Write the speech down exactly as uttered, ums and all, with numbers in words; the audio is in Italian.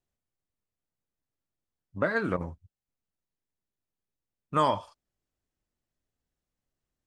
Bello. No,